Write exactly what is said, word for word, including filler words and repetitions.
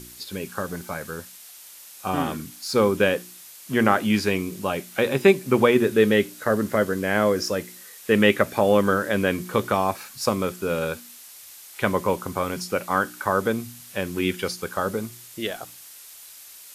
to make carbon fiber. Um, hmm. So that you're not using like, I, I think the way that they make carbon fiber now is like they make a polymer and then cook off some of the chemical components that aren't carbon and leave just the carbon. Yeah.